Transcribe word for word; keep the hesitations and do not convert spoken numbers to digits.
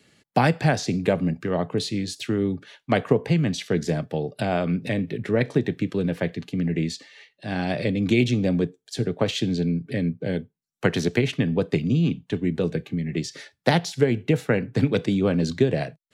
bypassing government bureaucracies through micropayments, for example, um, and directly to people in affected communities, uh, and engaging them with sort of questions and, and uh, participation in what they need to rebuild their communities. That's very different than what the U N is good at.